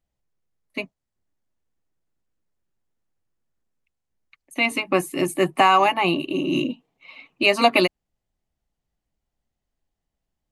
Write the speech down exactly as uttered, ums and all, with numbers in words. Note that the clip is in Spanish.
Sí, sí, sí, pues este, está buena y, y, y eso es lo que le...